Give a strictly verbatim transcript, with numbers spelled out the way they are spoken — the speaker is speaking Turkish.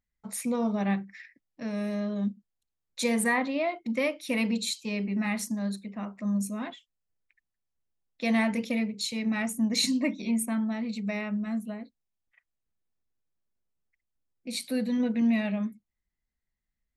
tatlı olarak e, cezerye, bir de kerebiç diye bir Mersin özgü tatlımız var. Genelde kerebiçi Mersin dışındaki insanlar hiç beğenmezler. Hiç duydun mu bilmiyorum.